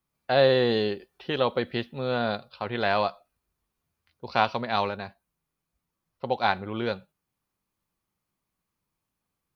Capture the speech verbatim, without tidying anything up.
ไอ้ที่เราไปพิชเมื่อคราวที่แล้วอะลูกค้าเขาไม่เอาแล้วนะเขาบอกอ่านไม่รู้เรื่อง